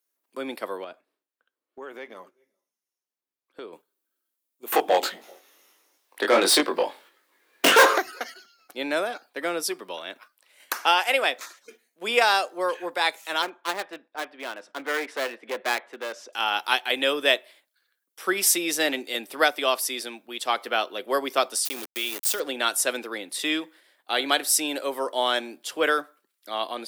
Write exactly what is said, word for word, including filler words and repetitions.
What do you mean cover what? Where are they going? Who? The football team. They're going to the Super Bowl. You didn't know that? They're going to the Super Bowl, Ant. Uh, anyway, we uh we're we're back, and I'm I have to I have to be honest. I'm very excited to get back to this. Uh, I I know that preseason and, and throughout the offseason, we talked about like where we thought this team would be. It's certainly not seven three and two. Uh, you might have seen over on Twitter uh, on the